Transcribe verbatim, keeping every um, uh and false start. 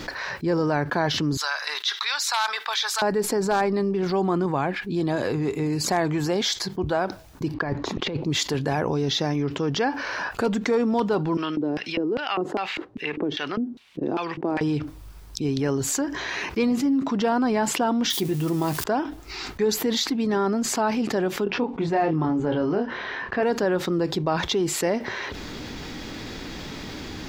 Yalılar karşımıza çıkıyor. Sami Paşazade Sezai'nin bir romanı var. Yine e, Sergüzeşt. Bu da dikkat çekmiştir der o Yaşayan Yurt Hoca. Kadıköy Modaburnu'nda yalı Asaf Paşa'nın e, Avrupa'yı yalısı. Denizin kucağına yaslanmış gibi durmakta. Gösterişli binanın sahil tarafı çok güzel manzaralı. Kara tarafındaki bahçe ise